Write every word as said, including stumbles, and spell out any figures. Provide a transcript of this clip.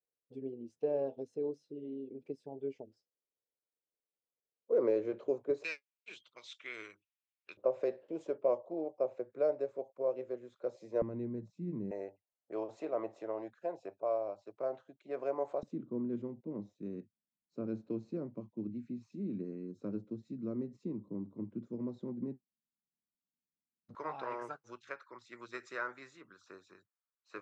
du ministère et c'est aussi une question de chance. Oui, mais je trouve que c'est juste parce que tu as fait tout ce parcours, tu as fait plein d'efforts pour arriver jusqu'à sixième année médecine. Et, et aussi, la médecine en Ukraine, c'est pas, c'est pas un truc qui est vraiment facile comme les gens pensent. C'est, ça reste aussi un parcours difficile et ça reste aussi de la médecine, comme, comme toute formation de médecine. Quand Ah, on exact. vous traite comme si vous étiez invisible, c'est c'est- c'est